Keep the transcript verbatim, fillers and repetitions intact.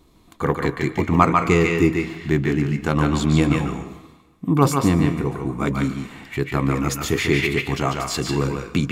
Krokety od Markéty by byly vítanou změnou. Vlastně mě trochu vadí, že tam je na střeše ještě pořád cedule P